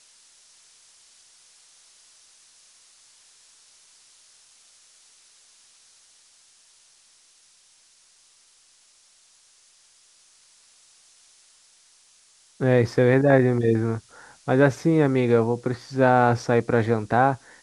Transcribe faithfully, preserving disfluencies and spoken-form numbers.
É, isso é verdade mesmo. Mas assim, amiga, eu vou precisar sair para jantar.